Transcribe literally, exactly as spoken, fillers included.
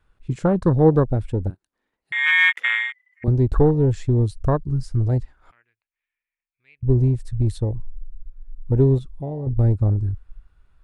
She tried to hold up after that. When they told her she was thoughtless and light-hearted, made believe to be so, but it was all a bygone then.